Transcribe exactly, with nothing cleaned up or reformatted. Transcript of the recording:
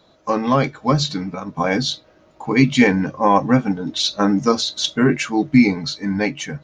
Unlike Western vampires, Kuei-jin are revenants and thus spiritual beings in nature.